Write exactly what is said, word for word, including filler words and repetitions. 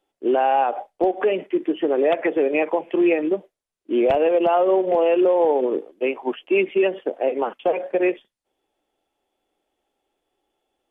la poca institucionalidad que se venía construyendo y ha develado un modelo de injusticias, hay masacres,